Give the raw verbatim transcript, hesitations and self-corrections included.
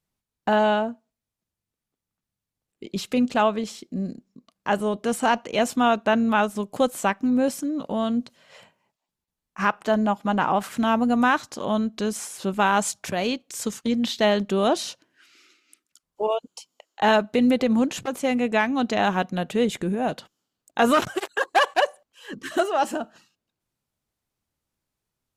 Äh, ich bin, glaube ich, n- also das hat erstmal dann mal so kurz sacken müssen und habe dann noch mal eine Aufnahme gemacht und das war straight zufriedenstellend durch. Und äh, bin mit dem Hund spazieren gegangen und der hat natürlich gehört. Also, das war so.